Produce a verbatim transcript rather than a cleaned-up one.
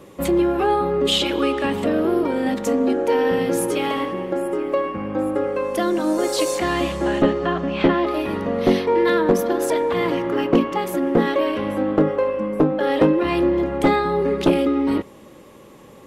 In your room, shit we got through, left in your dust, yeah. Don't know what you got, but I thought we had it. Now I'm supposed to act like it doesn't matter, but I'm writing it down, getting it.